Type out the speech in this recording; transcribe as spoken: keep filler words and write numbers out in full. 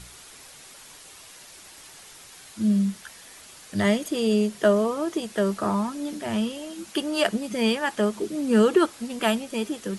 Ừm. Đấy, thì tớ thì tớ có những cái kinh nghiệm như thế và tớ cũng nhớ được những cái như thế thì tớ